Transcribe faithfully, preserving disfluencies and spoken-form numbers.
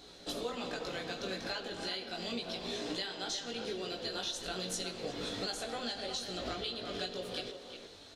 Форма, которая готовит кадры для экономики, для нашего региона, для нашей страны целиком. У нас огромное количество направлений подготовки.